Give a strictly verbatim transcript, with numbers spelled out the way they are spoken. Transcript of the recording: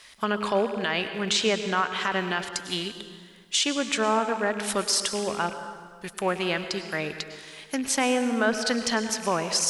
On a cold night, when she had not had enough to eat, she would draw the red footstool up before the empty grate and say in the most intense voice,